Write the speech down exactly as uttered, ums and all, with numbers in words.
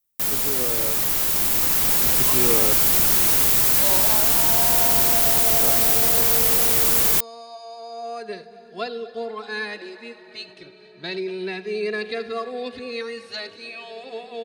这个这个。 والقرآن ذي الذكر بل الذين كفروا في عزة